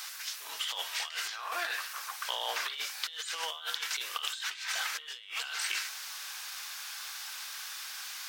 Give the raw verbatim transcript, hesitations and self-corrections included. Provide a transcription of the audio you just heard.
Sommarna, om inte så var nyckeln man sluta med redan sitt.